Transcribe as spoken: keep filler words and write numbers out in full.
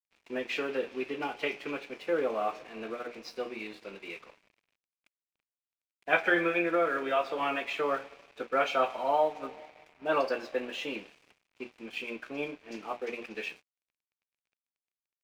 to make sure that we did not take too much material off and the rotor can still be used on the vehicle. After removing the rotor, we also want to make sure to brush off all the metal that has been machined. Keep the machine clean and in operating condition.